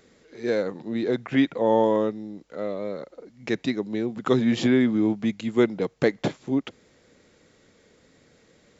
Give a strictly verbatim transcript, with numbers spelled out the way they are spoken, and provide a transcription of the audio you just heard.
yeah, we agreed on uh, getting a meal because usually we will be given the packed food.